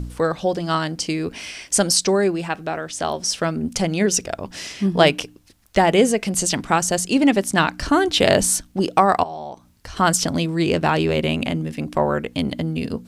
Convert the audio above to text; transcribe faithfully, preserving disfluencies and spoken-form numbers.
If we're holding on to some story we have about ourselves from ten years ago, mm-hmm. like that is a consistent process. Even if it's not conscious, we are all constantly reevaluating and moving forward in a new